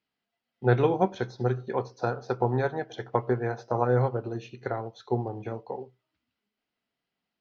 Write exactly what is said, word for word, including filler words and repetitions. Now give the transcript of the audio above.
Nedlouho před smrtí otce se poměrně překvapivě stala jeho vedlejší královskou manželkou.